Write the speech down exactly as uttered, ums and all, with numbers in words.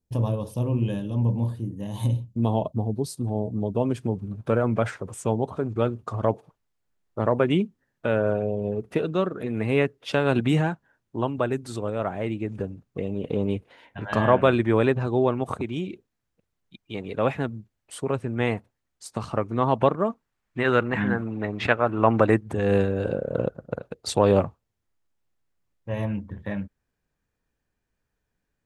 طب هيوصلوا اللمبه بمخي ازاي؟ ما هو ما هو بص، ما هو الموضوع مش مب- بطريقه مباشره، بس هو مخك جواه الكهرباء. الكهرباء دي آه تقدر ان هي تشغل بيها لمبه ليد صغيره عادي جدا، يعني يعني الكهرباء تمام. اللي بيولدها جوه المخ دي، يعني لو احنا بصوره ما استخرجناها بره، نقدر ان احنا امم. ن- نشغل لمبه ليد آه صغيره. فهمت فهمت.